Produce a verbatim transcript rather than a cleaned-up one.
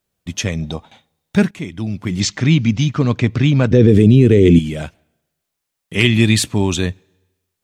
dicendo: «Perché dunque gli scribi dicono che prima deve venire Elia?» Egli rispose: